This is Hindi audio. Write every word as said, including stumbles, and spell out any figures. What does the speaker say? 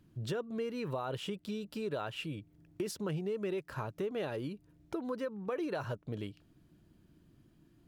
जब मेरी वार्षिकी की राशि इस महीने मेरे खाते में आई तो मुझे बड़ी राहत मिली।